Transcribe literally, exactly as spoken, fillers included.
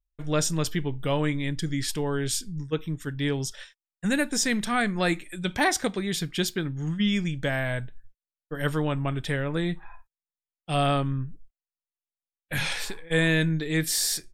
have less and less people going into these stores looking for deals. And then at the same time, like, the past couple of years have just been really bad for everyone monetarily. Um, and it's